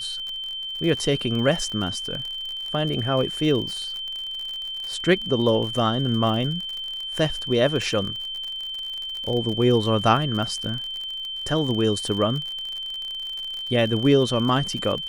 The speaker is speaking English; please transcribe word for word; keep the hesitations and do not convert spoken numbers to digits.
thoughts. We are taking rest, Master, finding how it feels. Strict the law of thine and mine, theft we ever shun. All the wheels are thine, Master, tell the wheels to run. Yea, the wheels are mighty God,